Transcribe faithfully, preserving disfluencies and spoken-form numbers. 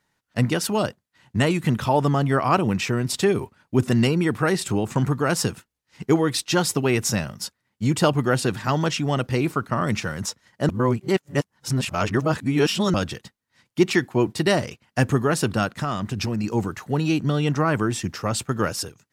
And guess what? Now you can call them on your auto insurance too with the Name Your Price tool from Progressive. It works just the way it sounds. You tell Progressive how much you want to pay for car insurance, and your budget. Get your quote today at Progressive dot com to join the over twenty-eight million drivers who trust Progressive.